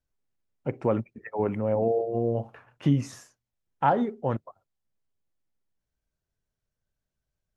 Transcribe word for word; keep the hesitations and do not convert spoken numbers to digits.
actualmente o el nuevo Kiss? ¿Hay o no?